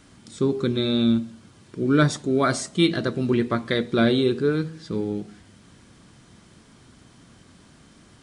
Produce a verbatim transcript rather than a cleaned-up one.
So kena ulas kuat sikit ataupun boleh pakai plier ke. So